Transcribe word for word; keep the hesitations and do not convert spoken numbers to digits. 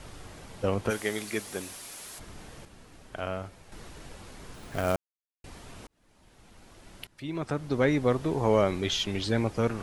ده موتور جميل جدا. اه اه في مطار دبي برضو، هو مش مش زي مطار